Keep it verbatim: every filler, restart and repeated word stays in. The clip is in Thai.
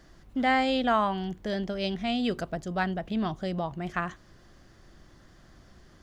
ได้ลองเตือนตัวเองให้อยู่กับปัจจุบันแบบที่หมอเคยบอกไหมคะ